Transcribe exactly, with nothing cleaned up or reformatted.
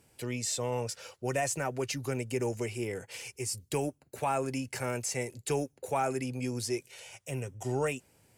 three songs. Well, that's not what you're going to get over here. It's dope quality content, dope quality music, and a great